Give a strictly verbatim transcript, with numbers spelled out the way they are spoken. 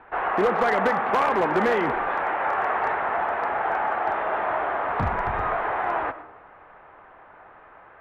He looks like a big problem to me.